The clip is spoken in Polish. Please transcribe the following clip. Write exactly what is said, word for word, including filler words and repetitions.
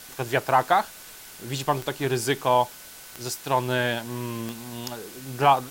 na przykład wiatrakach? Widzi Pan tu takie ryzyko ze strony mm, dla,